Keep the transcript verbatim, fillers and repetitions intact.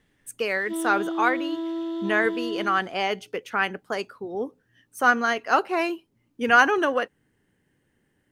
scared, so I was already nervy and on edge, but trying to play cool. So I'm like, "Okay," you know, I don't know what